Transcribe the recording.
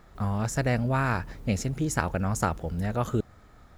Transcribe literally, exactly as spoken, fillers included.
อ๋อแสดงว่าอย่างเช่นพี่สาวกับน้องสาวผมเนี่ยก็คือ